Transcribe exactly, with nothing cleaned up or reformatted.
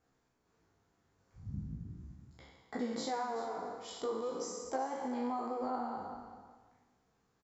кричала чтобы встать не могла